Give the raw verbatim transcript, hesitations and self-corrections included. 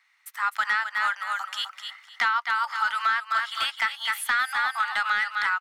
स्थापना गर्नु हो कि टापुहरूमा कहिलेकाहीँ सानो खण्डमा